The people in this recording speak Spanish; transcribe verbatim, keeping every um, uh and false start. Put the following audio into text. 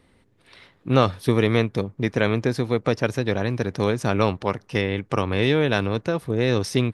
No, sufrimiento. Literalmente eso fue para echarse a llorar entre todo el salón, porque el promedio de la nota fue de dos punto cinco.